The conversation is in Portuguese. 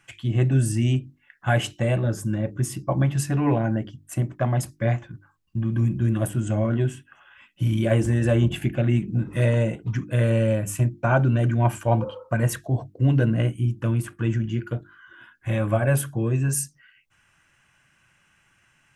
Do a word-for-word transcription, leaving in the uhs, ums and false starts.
que reduzir as telas, né? Principalmente o celular, né? Que sempre está mais perto do, do, dos nossos olhos. E às vezes a gente fica ali é, de- é, sentado, né? De uma forma que parece corcunda, né? Então isso prejudica é, várias coisas.